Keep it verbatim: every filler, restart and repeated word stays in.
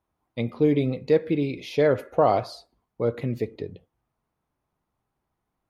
including Deputy Sheriff Price, were convicted.